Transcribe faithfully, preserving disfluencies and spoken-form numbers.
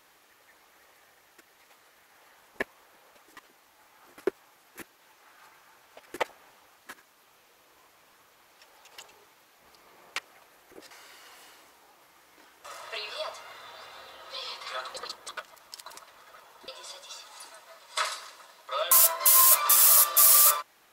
Привет. Привет. Иди садись. Правильно.